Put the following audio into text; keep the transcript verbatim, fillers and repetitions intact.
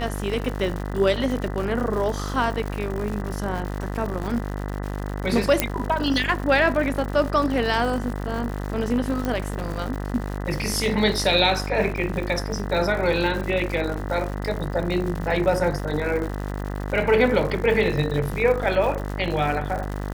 así de que te duele, se te pone roja, de que, güey, o sea, está cabrón. Pues no puedes tipo... caminar afuera porque está todo congelado, o sea, está... Bueno, sí nos fuimos al extremo, ¿verdad? Es que si me echa Alaska, de que te cascas y te vas a Groenlandia, de que a la Antártica, pues también ahí vas a extrañar algo. Pero, por ejemplo, ¿qué prefieres? ¿Entre frío o calor en Guadalajara?